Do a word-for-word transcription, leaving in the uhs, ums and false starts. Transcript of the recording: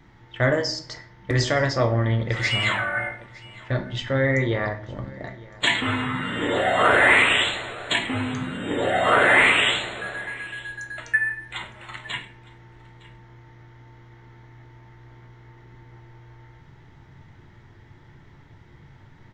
Stardust? If it's Stardust, I'll warn you. If it's not, Jump Destroyer, yeah, I want that.